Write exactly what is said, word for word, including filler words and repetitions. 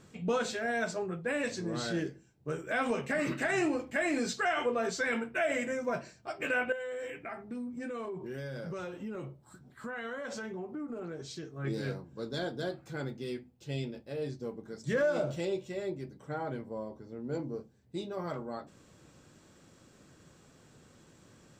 bust your ass on the dancing and right. shit. But that's what Kane, Kane, was, Kane and Scrap was like Sam and Dave. They was like, I get out there and I can do, you know. Yeah. But, you know, Craig ass ain't going to do none of that shit like yeah, that. Yeah, but that that kind of gave Kane the edge, though, because yeah. Kane, Kane can get the crowd involved. Because remember, he know how to rock.